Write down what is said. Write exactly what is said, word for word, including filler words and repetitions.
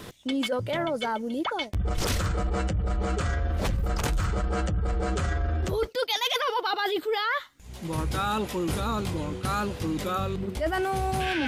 নিজকে ৰজা বুলি কয় ভূতটো কেনেকে যাব বাবাজি খুৰা বৰকাল খুৰকাল বৰকাল খুৰকাল বুজে জানো